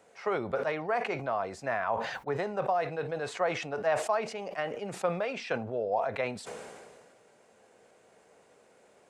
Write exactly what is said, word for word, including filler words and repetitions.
true, but they recognize now within the Biden administration that they're fighting an information war against